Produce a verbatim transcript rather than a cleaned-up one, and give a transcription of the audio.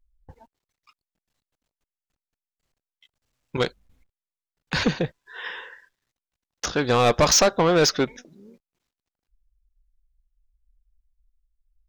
Ouais. Très bien. À part ça, quand même, est-ce que